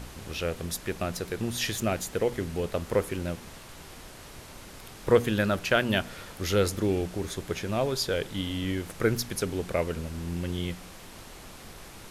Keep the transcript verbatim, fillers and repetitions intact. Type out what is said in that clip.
вже там з п'ятнадцяти, ну з шістнадцяти років, бо там профільне, профільне навчання вже з другого курсу починалося, і в принципі це було правильно. Мені